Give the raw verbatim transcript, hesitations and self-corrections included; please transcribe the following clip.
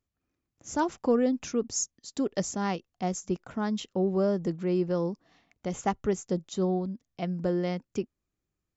South Korean troops stood aside as they crunched over the gravel that separates the zone's emblematic